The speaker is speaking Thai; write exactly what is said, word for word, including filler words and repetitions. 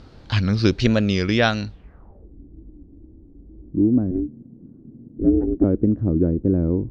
อ่านหนังสือพิมพ์มันนีหรือยังรู้ไหมเรื่องนั้นกลายเป็นข่าวใหญ่ไปแล้ว